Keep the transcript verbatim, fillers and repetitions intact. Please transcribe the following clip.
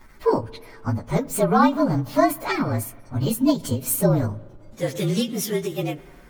Report on the Pope's arrival and first hours on his native soil. Durch den Liebenswürdigen